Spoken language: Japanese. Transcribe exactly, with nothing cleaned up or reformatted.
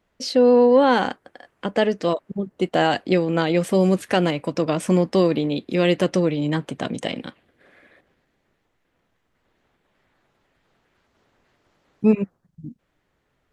最初は当たるとは思ってたような予想もつかないことがその通りに、言われた通りになってたみたいな。うん。